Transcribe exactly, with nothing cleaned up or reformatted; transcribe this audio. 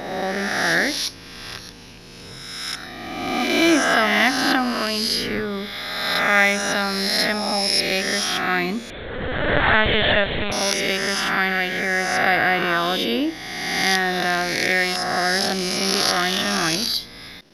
So next I'm going to try some Tim Holtz Baker's Fine. Package of Tim Holtz Baker's Fine right here is by Ideology, and uh, various colors. I'm using the orange and white.